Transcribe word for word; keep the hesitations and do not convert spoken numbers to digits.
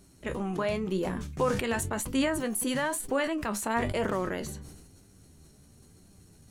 un buen día, porque las pastillas vencidas pueden causar errores.